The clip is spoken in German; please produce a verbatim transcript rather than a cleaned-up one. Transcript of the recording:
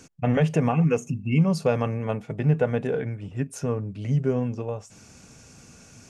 Man möchte meinen, dass die Venus, weil man, man verbindet damit ja irgendwie Hitze und Liebe und sowas.